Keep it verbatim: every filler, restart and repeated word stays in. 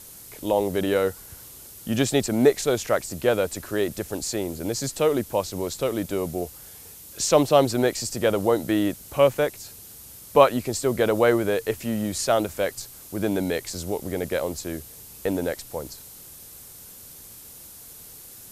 long video. You just need to mix those tracks together to create different scenes, and this is totally possible, it's totally doable. Sometimes the mixes together won't be perfect, but you can still get away with it if you use sound effects within the mix, is what we're going to get onto in the next point.